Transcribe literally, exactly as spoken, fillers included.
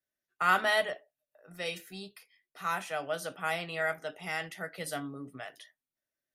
Ahmed Vefik Pasha was a pioneer of the Pan-Turkism movement.